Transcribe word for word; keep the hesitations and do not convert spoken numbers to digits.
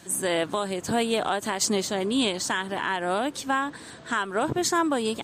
از واحدهای آتش نشانی شهر عراق و همراه بشم با یک